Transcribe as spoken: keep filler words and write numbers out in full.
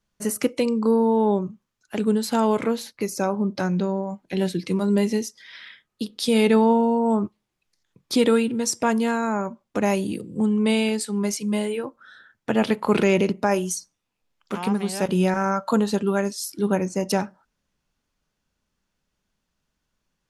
Es que tengo algunos ahorros que he estado juntando en los últimos meses y quiero, quiero irme a España por ahí un mes, un mes y medio para recorrer el país, porque Ah, me mira. gustaría conocer lugares, lugares de allá.